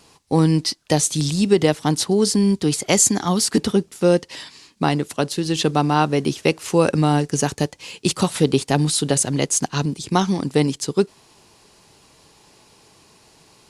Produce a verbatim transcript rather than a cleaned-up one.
und dass die Liebe der Franzosen durchs Essen ausgedrückt wird. Meine französische Mama, wenn ich wegfuhr, immer gesagt hat, ich koche für dich, da musst du das am letzten Abend nicht machen und wenn ich zurück